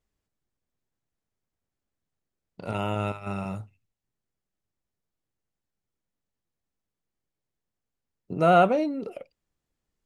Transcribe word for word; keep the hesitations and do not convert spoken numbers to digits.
Ah, no, I mean,